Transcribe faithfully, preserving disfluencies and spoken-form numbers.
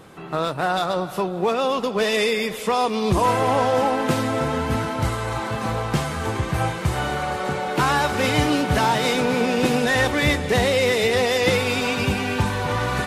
A half a world away from home, I've been dying every day.